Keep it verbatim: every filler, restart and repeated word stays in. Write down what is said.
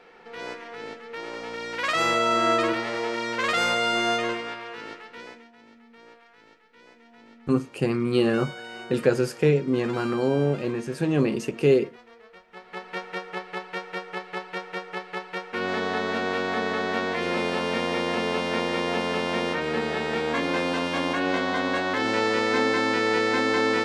Uf, qué miedo. El caso es que mi hermano en ese sueño me dice que